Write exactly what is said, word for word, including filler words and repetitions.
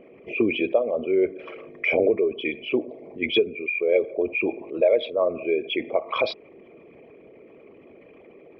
수지 당한 주 전국도 지주 익전주 소의 고주 내가 지난 주에 직파 카스